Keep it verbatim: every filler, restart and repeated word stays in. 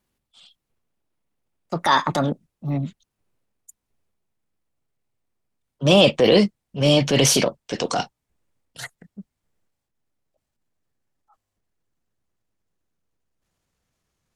とか、あと、うん、メープルメープルシロップとか。